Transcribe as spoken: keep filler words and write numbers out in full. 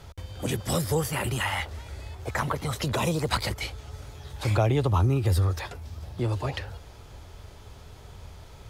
मुझे बहुत जोर से आइडिया है। एक काम करते हैं, उसकी गाड़ी लेके भाग चलते हैं। तो गाड़ी है तो भागने की क्या जरूरत है? ये वो पॉइंट।